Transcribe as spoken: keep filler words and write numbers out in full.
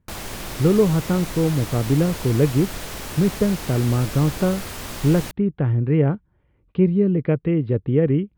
ᱞᱚᱞᱚ ᱦᱟᱛᱟᱝ ᱠᱚ ᱢᱚᱠᱟᱵᱤᱞᱟᱹ ᱠᱚ ᱞᱟᱹᱜᱤᱫ ᱢᱤᱫᱴᱟᱝ ᱛᱟᱞᱢᱟ ᱜᱟᱣᱛᱟ ᱞᱟᱹᱠᱛᱤ ᱛᱟᱦᱮᱱ ᱨᱮᱭᱟᱜ ᱠᱤᱨᱭᱟᱹ ᱞᱮᱠᱟᱛᱮ ᱡᱟᱹᱛᱤᱭᱟᱹᱨᱤ